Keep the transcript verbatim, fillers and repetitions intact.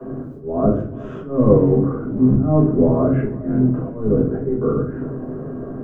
wash, soap, mouthwash, and toilet paper.